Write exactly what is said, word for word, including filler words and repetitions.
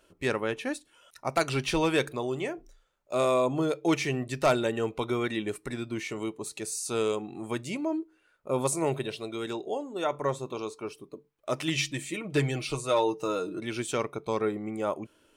первая часть, а также «Человек на Луне». Мы очень детально о нем поговорили в предыдущем выпуске с Вадимом. В основном, конечно, говорил он, но я просто тоже скажу, что это отличный фильм. Дамин Шазел — это режиссер, который меня